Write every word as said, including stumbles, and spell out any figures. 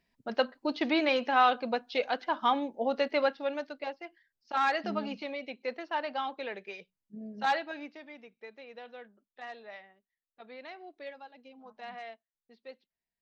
मतलब कुछ भी नहीं था कि बच्चे, अच्छा हम होते थे बचपन में तो कैसे, सारे तो हम्म। बगीचे में ही दिखते थे, सारे गांव के लड़के हम्म। सारे बगीचे में ही दिखते थे, इधर उधर टहल रहे हैं। कभी ना वो पेड़ वाला गेम होता हाँ। है जिसपे